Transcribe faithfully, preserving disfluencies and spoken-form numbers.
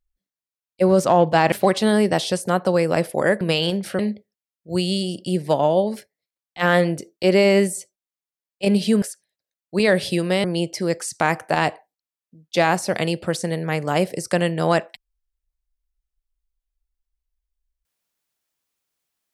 it was all bad. Fortunately, that's just not the way life works. Main from we evolve, and it is inhuman. We are human. Me to expect that Jess or any person in my life is going to know it.